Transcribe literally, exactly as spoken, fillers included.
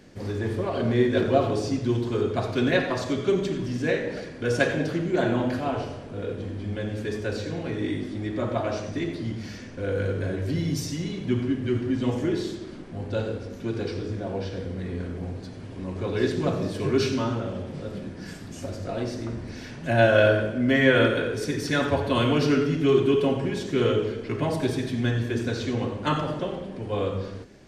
Des efforts, mais d'avoir aussi d'autres partenaires, parce que comme tu le disais, ben, ça contribue à l'ancrage euh, d'une manifestation et qui n'est pas parachutée, qui euh, ben, vit ici de plus, de plus en plus. Bon, toi, tu as choisi La Rochelle, mais euh, bon, on a encore de l'espoir, tu es sur le chemin, là, là tu, tu passes par ici. Euh, mais euh, c'est important, et moi je le dis d'autant plus que je pense que c'est une manifestation importante pour... Euh,